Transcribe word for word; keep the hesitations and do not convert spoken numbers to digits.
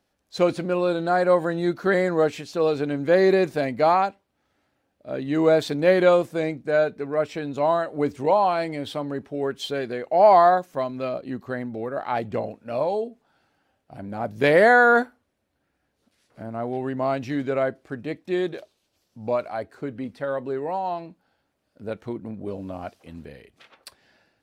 So it's the middle of the night over in Ukraine. Russia still hasn't invaded, thank God. Uh, U S and NATO think that the Russians aren't withdrawing, as some reports say they are, from the Ukraine border. I don't know. I'm not there. And I will remind you that I predicted, but I could be terribly wrong, that Putin will not invade.